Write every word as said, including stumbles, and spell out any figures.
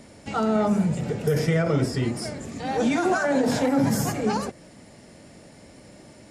Um, the Shamu seats. You were in the Shamu seats.